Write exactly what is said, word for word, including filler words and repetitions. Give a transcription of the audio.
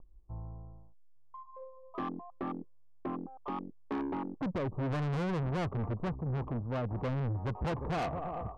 Good day to everyone, and welcome to Justin Hawkins Rides Again, the podcast.